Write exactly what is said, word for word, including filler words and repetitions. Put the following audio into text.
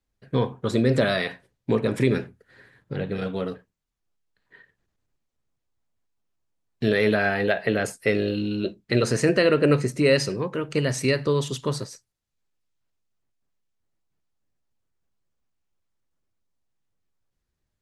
No, los inventa eh, Morgan Freeman, ahora que me acuerdo. En, la, en, la- en la- en las, el- en los sesenta creo que no existía eso, ¿no? Creo que él hacía todas sus cosas.